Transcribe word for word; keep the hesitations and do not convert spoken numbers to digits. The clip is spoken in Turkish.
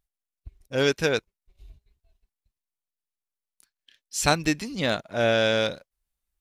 Evet, evet. Sen dedin ya,